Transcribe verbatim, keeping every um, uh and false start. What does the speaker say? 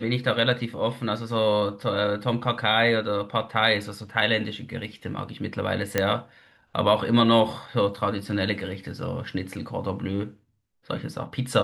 bin ich da relativ offen. Also so to- äh, Tom Kha Kai oder Pad Thai, also so thailändische Gerichte mag ich mittlerweile sehr. Aber auch immer noch so traditionelle Gerichte, so Schnitzel, Cordon Bleu, solche Sachen. Pizza